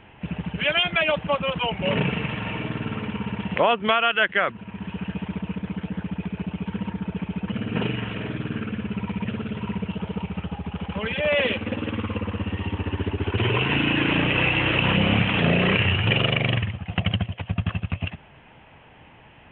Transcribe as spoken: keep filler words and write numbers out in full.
Ugye nem megy ott padra a dombon? Az már edekebb. Olyé!